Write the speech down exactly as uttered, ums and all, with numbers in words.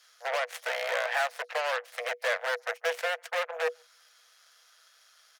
What's the uh, House report to get that reference? Mister It's welcome to